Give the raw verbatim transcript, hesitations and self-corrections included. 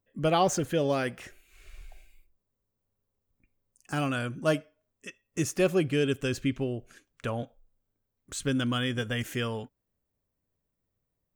but I also feel like, I don't know, like it, it's definitely good if those people don't spend the money that they feel